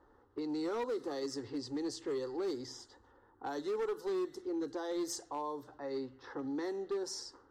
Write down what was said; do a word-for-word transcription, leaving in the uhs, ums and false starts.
In the early days of his ministry at least, uh, you would have lived in the days of a tremendous